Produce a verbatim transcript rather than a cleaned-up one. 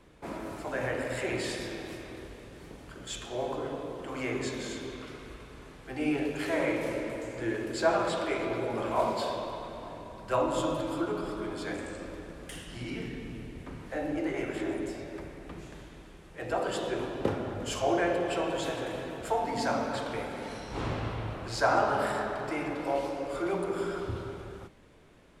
van de Heilige Geest, gesproken door Jezus. Wanneer gij de zaligsprekingen onderhoudt, dan zult u gelukkig kunnen zijn, hier en in de eeuwigheid. En dat is de schoonheid, om zo te zeggen, van die zaligsprekingen. Zalig betekent ook gelukkig.